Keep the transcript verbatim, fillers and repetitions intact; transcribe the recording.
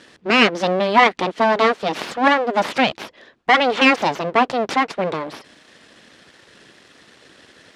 Mobs in New York and Philadelphia swarmed the streets, burning houses and breaking church windows.